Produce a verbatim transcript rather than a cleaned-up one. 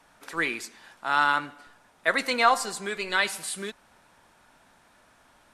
threes. Um, everything else is moving nice and smooth.